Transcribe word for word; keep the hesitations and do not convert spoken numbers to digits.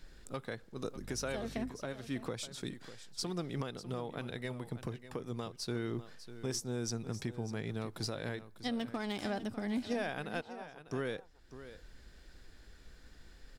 Okay, well, because I have okay. a few, I have a few questions for you. Some of them you might not know, and again, we can put put them out to listeners and, and people may you know because I, I in the coronation about the coronation. Yeah, and, and, and Brit.